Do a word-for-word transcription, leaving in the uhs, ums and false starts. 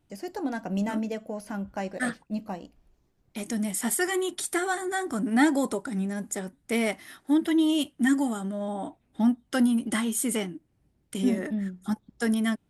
で、それともなんか南でこうさんかいぐらい、あ、にかい。えっとね、さすがに北はなんか名護とかになっちゃって、本当に名護はもう本当に大自然っていう、うんうん。本当になん